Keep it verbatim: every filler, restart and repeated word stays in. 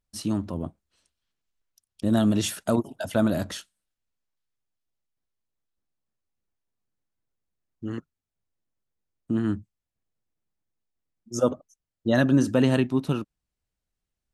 نسيهم طبعا، لان انا ماليش في قوي في الافلام الاكشن. مم. مم. بالظبط. يعني انا بالنسبه لي هاري بوتر